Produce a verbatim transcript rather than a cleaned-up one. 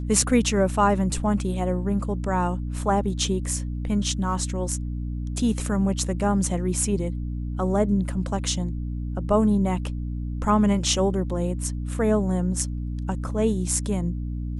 This creature of five and twenty had a wrinkled brow, flabby cheeks, pinched nostrils, teeth from which the gums had receded, a leaden complexion, a bony neck, prominent shoulder blades, frail limbs, a clayey skin,